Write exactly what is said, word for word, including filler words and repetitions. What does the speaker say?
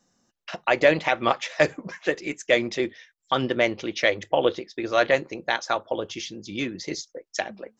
I don't have much hope that it's going to fundamentally change politics, because I don't think that's how politicians use history, sadly.